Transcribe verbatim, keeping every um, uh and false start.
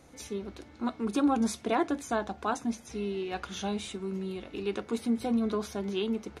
Вот, где можно спрятаться от опасностей окружающего мира. Или, допустим, у тебя не удался день, и ты